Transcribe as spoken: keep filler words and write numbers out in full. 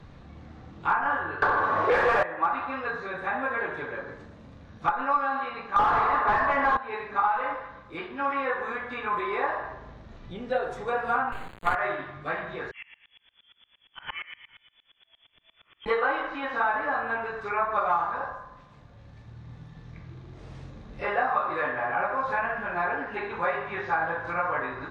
ஆனால் மதிக்கின்ற சில தன்மைகளை சொல்றது. பதினோராம் தேதி காலையில பன்னெண்டாம் தேதி காலை என்னுடைய வீட்டினுடைய இந்த சுகர் தான் படை வைத்திய வைத்தியசாலை அங்கிருந்து திறப்பதாக எல்லாம் சரண் சொன்னார்கள். இன்னைக்கு வைத்தியசாலை திறப்படுது.